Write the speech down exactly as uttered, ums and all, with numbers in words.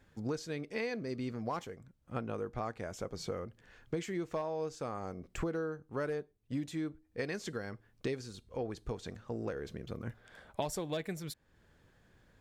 listening and maybe even watching another podcast episode. Make sure you follow us on Twitter, Reddit, YouTube, and Instagram. Davis is always posting hilarious memes on there. Also, like and subscribe.